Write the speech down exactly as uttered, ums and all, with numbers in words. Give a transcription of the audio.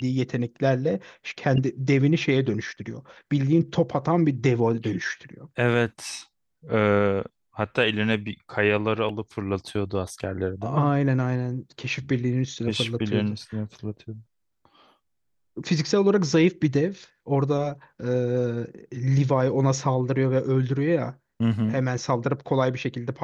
gerektiği yeteneklerle kendi devini şeye dönüştürüyor. Bildiğin top atan bir deve dönüştürüyor. Evet. Ee, hatta eline bir kayaları alıp fırlatıyordu askerleri, değil mi? Aynen aynen. Keşif birliğinin üstüne Keşif birliğinin fırlatıyordu. üstüne fırlatıyordu. Fiziksel olarak zayıf bir dev. Orada e, Levi ona saldırıyor ve öldürüyor ya. Hı hı. Hemen saldırıp kolay bir şekilde